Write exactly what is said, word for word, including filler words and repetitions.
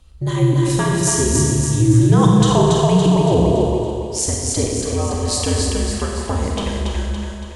Now you fancy you've not told me all, said Dick rather sternly for a quiet minute.